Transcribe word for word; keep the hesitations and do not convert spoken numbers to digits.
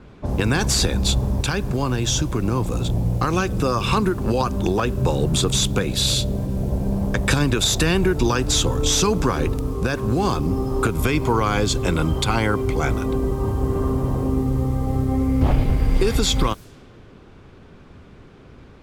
In that sense, Type one A supernovas are like the one hundred watt light bulbs of space. A kind of standard light source so bright that one could vaporize an entire planet. If astronomers